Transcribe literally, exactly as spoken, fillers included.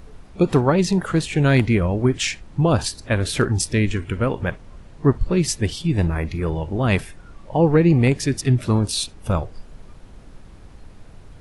But the rising Christian ideal, which must, at a certain stage of development, replace the heathen ideal of life, already makes its influence felt.